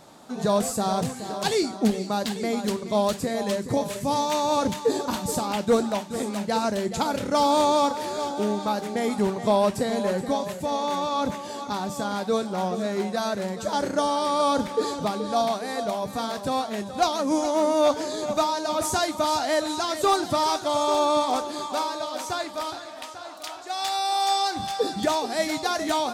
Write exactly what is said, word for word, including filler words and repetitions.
جاسر علی اومد میدون قاتل کفار اسدالله حیدر کرار اومد میدون قاتل کفار اسدالله حیدر کرار والله الا فتا الا هو ولا سیف الا ذوالفقار ولا سیف جان یا حیدر یا